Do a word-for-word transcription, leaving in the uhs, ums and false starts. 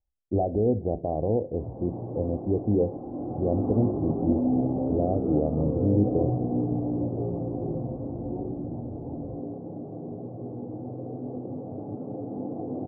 La geedza paro estis en Etiopio, kiam komenciĝis la dua mondmilito.